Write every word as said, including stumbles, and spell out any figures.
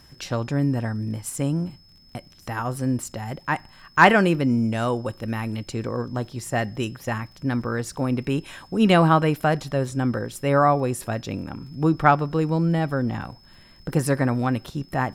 children that are missing at thousands dead. I, I don't even know what the magnitude or, like you said, the exact number is going to be. We know how they fudge those numbers. They are always fudging them. We probably will never know because they're going to want to keep that